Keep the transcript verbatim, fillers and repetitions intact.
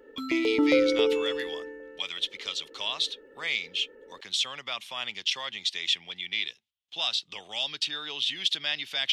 A P E V is not for everyone, whether it's because of cost, range, or concern about finding a charging station when you need it. Plus, the raw materials used to manufacture